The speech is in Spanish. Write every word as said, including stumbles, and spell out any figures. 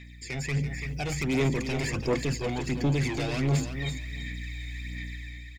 ha recibido importantes aportes de multitud de ciudadanos